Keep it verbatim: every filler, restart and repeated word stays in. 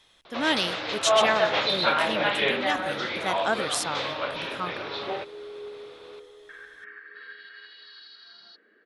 The money, which Jarrett owed Cambridge, would be nothing if that other sorrow could be conquered.